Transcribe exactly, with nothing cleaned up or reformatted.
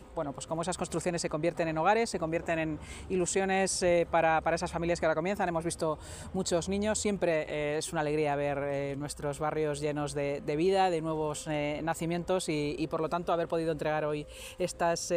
Bueno, pues como esas construcciones se convierten en hogares, se convierten en ilusiones eh, para, para esas familias que ahora comienzan. Hemos visto muchos niños, siempre eh, es una alegría ver eh, nuestros barrios llenos de, de vida, de nuevos eh, nacimientos y, y por lo tanto haber podido entregar hoy estas